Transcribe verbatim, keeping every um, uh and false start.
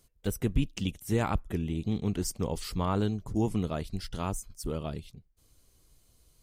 Das Gebiet liegt sehr abgelegen und ist nur auf schmalen, kurvenreichen Straßen zu erreichen.